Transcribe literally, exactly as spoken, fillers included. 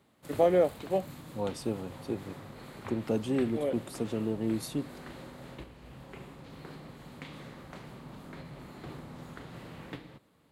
les valeurs, tu vois. Ouais, c'est vrai, c'est vrai. Comme tu as dit, le Ouais, truc, c'est-à-dire les réussites,